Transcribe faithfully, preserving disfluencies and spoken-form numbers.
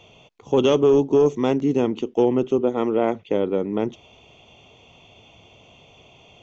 خدا به او گفت من دیدم که قوم تو به هم رحم کردند. من